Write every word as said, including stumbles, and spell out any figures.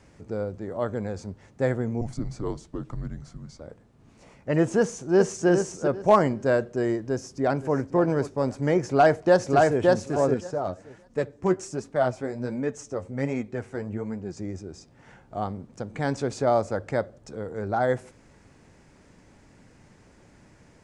the, the organism, they remove themselves by committing suicide. And it's this this this, this uh, point that the this the unfolded burden response makes life-death life-death for the cell that puts this pathway in the midst of many different human diseases. Um, some cancer cells are kept uh, alive